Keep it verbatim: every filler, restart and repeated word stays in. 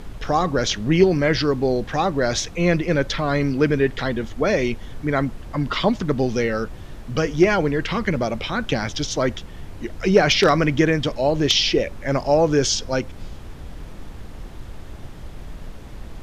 progress, real measurable progress, and in a time limited kind of way. I mean, I'm I'm comfortable there. But yeah, when you're talking about a podcast, it's like, yeah, sure, I'm going to get into all this shit and all this, like,